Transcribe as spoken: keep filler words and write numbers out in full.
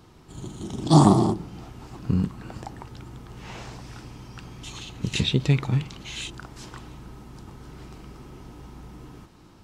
うん。息が知りたいかい？